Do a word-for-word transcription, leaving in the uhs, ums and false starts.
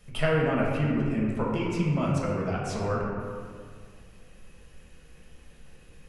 I carried on a feud with him for eighteen months over that sword.